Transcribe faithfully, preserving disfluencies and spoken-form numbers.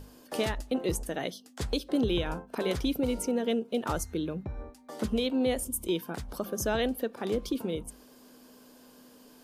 Care in Österreich. Ich bin Lea, Palliativmedizinerin in Ausbildung. Und neben mir sitzt Eva, Professorin für Palliativmedizin.